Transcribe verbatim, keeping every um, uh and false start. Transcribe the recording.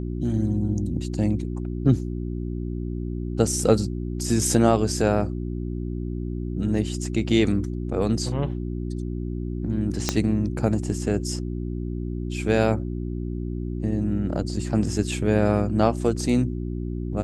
Hm, ich denke, das, also dieses Szenario ist ja nicht gegeben bei uns. Mhm. Hm, Deswegen kann ich das jetzt schwer in, also ich kann das jetzt schwer nachvollziehen.